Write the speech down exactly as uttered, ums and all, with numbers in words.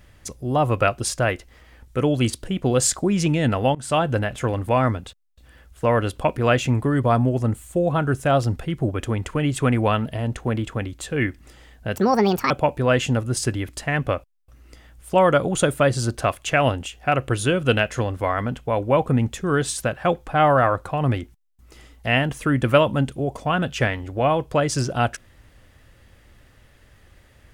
love about the state, but all these people are squeezing in alongside the natural environment. Florida's population grew by more than four hundred thousand people between twenty twenty-one and twenty twenty-two. That's more than the entire population of the city of Tampa. Florida also faces a tough challenge: how to preserve the natural environment while welcoming tourists that help power our economy. And through development or climate change, wild places are